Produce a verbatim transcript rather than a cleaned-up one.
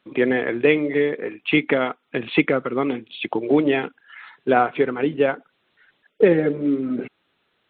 Tiene el dengue, el Zika, el Zika, perdón, el chikungunya, la fiebre amarilla. Eh,